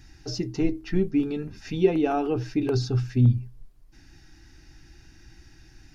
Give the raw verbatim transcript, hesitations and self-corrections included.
Universität Tübingen vier Jahre Philosophie.